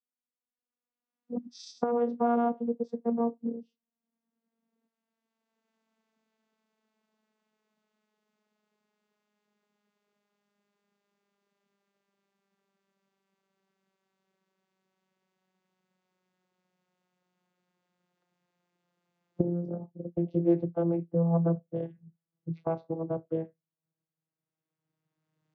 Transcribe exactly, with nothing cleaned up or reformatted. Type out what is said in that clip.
Também tem uma da pé, espaço da pé.